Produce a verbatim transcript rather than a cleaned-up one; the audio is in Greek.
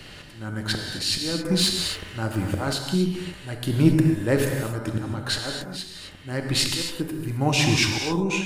την ανεξαρτησία της, να διδάσκει, να κινείται ελεύθερα με την άμαξά της, να επισκέπτεται δημόσιους χώρους